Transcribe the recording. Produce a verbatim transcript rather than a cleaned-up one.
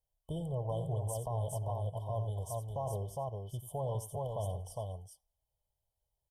Being a right-wing spy among communist plotters, he foils the plans.